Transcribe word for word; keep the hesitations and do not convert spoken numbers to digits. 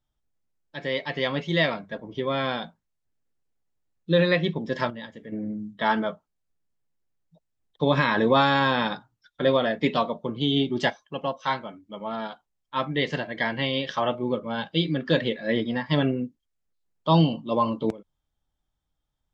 อาจจะอาจจะยังไม่ที่แรกก่อนแต่ผมคิดว่าเรื่องแรกๆที่ผมจะทำเนี่ยอาจจะเป็นการแบบโทรหาหรือว่าเขาเรียกว่าอะไรติดต่อกับคนที่รู้จักรอบๆข้างก่อนแบบว่าอัปเดตสถานการณ์ให้เขารับรู้ก่อนว่าเอ้ยมันเกิดเหตุอะไรอย่างนี้นะให้มันต้องระวังตัว